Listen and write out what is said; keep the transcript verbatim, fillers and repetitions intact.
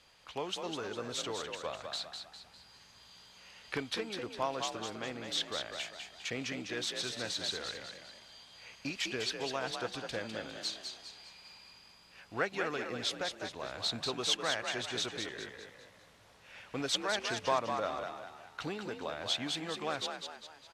Close the lid on the storage box. Continue to polish the remaining scratch, changing discs as necessary. Each disc will last up to ten minutes. Regularly inspect the glass until the scratch has disappeared. When the scratch has bottomed out, clean the glass using your glass